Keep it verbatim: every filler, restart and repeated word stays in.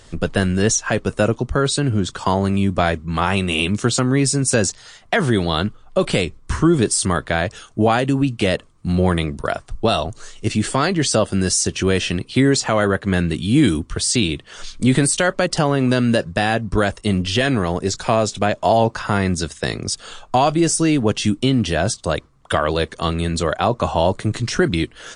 But then this hypothetical person who's calling you by my name for some reason says, everyone, okay, prove it, smart guy. Why do we get morning breath? Well, if you find yourself in this situation, here's how I recommend that you proceed. You can start by telling them that bad breath in general is caused by all kinds of things. Obviously, what you ingest, like garlic, onions, or alcohol, can contribute.